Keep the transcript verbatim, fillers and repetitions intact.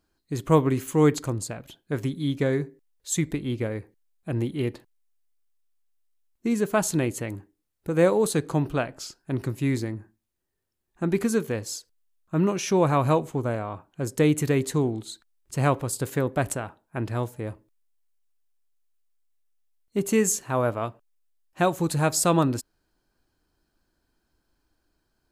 is probably Freud's concept of the ego, superego, and the id. These are fascinating, but they are also complex and confusing. And because of this, I'm not sure how helpful they are as day-to-day tools to help us to feel better and healthier. It is, however, helpful to have some understanding